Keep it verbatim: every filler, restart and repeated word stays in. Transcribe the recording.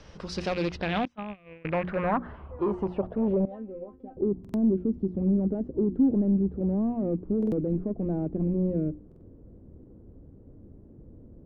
pour se faire de l'expérience hein, dans le tournoi. Et c'est surtout génial de voir qu'il y a autant de choses qui sont mises en place autour même du tournoi pour, bah, une fois qu'on a terminé... Euh,